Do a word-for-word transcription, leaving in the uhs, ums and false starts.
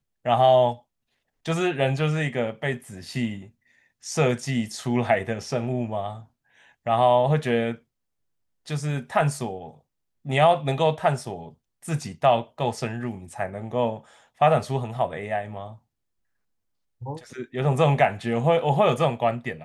然后就是人就是一个被仔细设计出来的生物吗？然后会觉得就是探索，你要能够探索自己到够深入，你才能够发展出很好的 A I 吗？哦，就是有种这种感觉，我会我会有这种观点。